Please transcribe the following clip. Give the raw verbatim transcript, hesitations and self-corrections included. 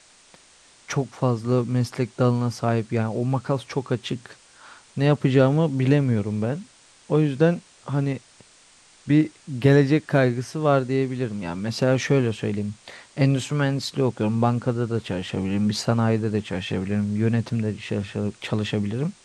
Çok fazla meslek dalına sahip, yani o makas çok açık. Ne yapacağımı bilemiyorum ben. O yüzden hani bir gelecek kaygısı var diyebilirim. Yani mesela şöyle söyleyeyim. Endüstri mühendisliği okuyorum. Bankada da çalışabilirim. Bir sanayide de çalışabilirim. Yönetimde de çalışa- çalışabilirim.